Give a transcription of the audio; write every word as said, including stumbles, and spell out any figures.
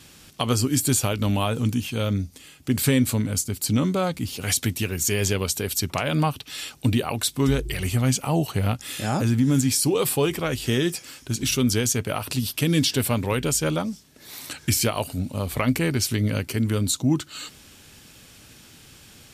Aber so ist es halt normal und ich ähm, bin Fan vom ersten F C Nürnberg. Ich respektiere sehr, sehr, was der F C Bayern macht und die Augsburger ehrlicherweise auch. Ja. ja. Also wie man sich so erfolgreich hält, das ist schon sehr, sehr beachtlich. Ich kenne den Stefan Reuter sehr lang, ist ja auch ein äh, Franke, deswegen äh, kennen wir uns gut.